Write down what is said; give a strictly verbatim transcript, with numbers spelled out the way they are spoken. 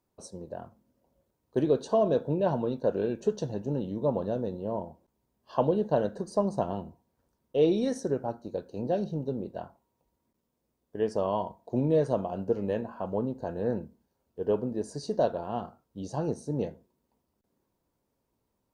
같습니다. 그리고 처음에 국내 하모니카를 추천해주는 이유가 뭐냐면요, 하모니카는 특성상 에이에스를 받기가 굉장히 힘듭니다. 그래서 국내에서 만들어낸 하모니카는 여러분들이 쓰시다가 이상이 있으면